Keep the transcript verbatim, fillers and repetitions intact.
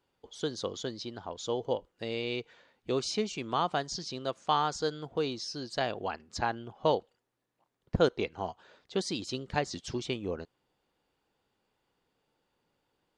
顺手顺心好收获。诶，有些许麻烦事情的发生会是在晚餐后，特点、哦、就是已经开始出现有人